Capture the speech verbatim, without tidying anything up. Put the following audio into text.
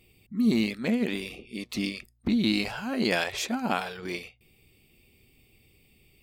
Mi meri iti pi haya shalwi.